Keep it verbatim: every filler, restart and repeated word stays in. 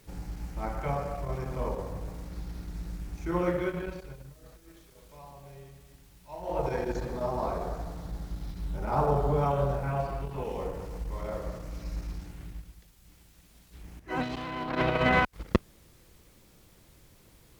My cup runneth over. Surely goodness and mercy shall follow me all the days of my life, and I will dwell in the house of the Lord forever.